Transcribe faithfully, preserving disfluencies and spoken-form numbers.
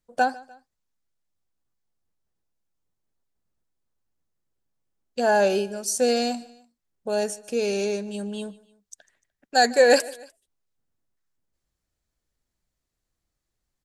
Ay, no sé, pues que Miu Miu. Nada que ver.